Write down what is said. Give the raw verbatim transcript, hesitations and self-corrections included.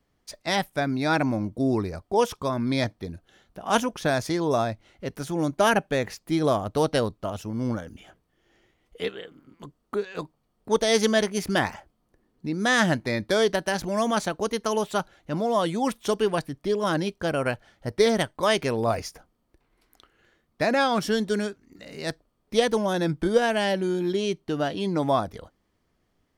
F M Jarmon kuulija, koskaan miettinyt, että asuks sä sillai, että sulla on tarpeeksi tilaa toteuttaa sun unelmia? Kuten esimerkiksi mä. Niin mähän teen töitä tässä mun omassa kotitalossa ja mulla on just sopivasti tilaa nikkaroida ja tehdä kaikenlaista. Tänään on syntynyt tietynlainen pyöräilyyn liittyvä innovaatio.